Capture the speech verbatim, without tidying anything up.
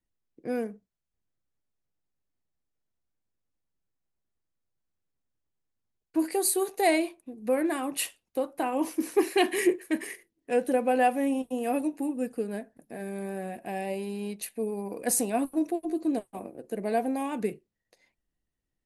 Hum. Porque eu surtei, burnout, total. Eu trabalhava em, em órgão público, né? Ah, aí, tipo, assim, órgão público não, eu trabalhava na O A B.